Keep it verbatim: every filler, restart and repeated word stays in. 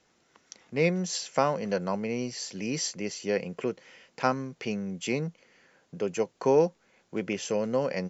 Names found in The nominees' list This Year include Thum Ping Tjin Djoko Wibisono and